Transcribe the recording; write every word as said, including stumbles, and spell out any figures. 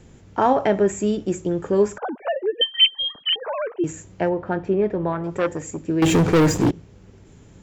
Our embassy is in close contact and will continue to monitor the situation closely.